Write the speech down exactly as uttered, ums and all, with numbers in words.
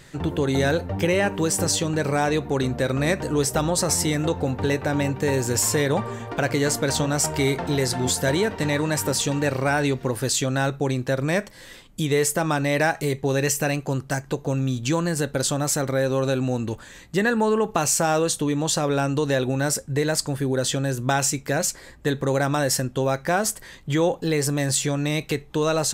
Tutorial, crea tu estación de radio por internet. Lo estamos haciendo completamente desde cero para aquellas personas que les gustaría tener una estación de radio profesional por internet y de esta manera eh, poder estar en contacto con millones de personas alrededor del mundo. Ya en el módulo pasado estuvimos hablando de algunas de las configuraciones básicas del programa de Centova Cast. Yo les mencioné que todas las